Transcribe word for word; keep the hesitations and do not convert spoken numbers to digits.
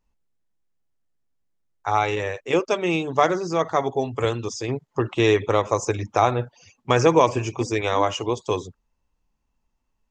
Ah, é. Eu também, várias vezes eu acabo comprando, assim, porque para facilitar, né? Mas eu gosto de cozinhar, eu acho gostoso.